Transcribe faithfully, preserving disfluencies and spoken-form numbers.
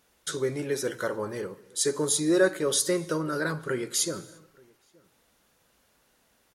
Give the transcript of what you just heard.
Juveniles del Carbonero se considera que ostenta una gran proyección.